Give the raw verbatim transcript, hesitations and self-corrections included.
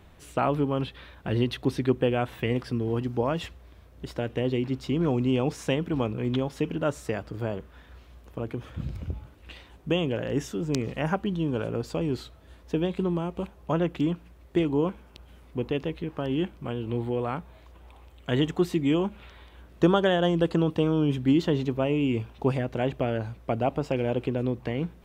Salve, manos. A gente conseguiu pegar a Fênix no World Boss. Estratégia aí de time. A união sempre, mano. A união sempre dá certo, velho. Vou falar que... Bem, galera, é issozinho. É rapidinho, galera. É só isso. Você vem aqui no mapa. Olha aqui. Pegou. Botei até aqui pra ir, mas não vou lá. A gente conseguiu. Tem uma galera ainda que não tem uns bichos. A gente vai correr atrás pra, pra dar pra essa galera que ainda não tem.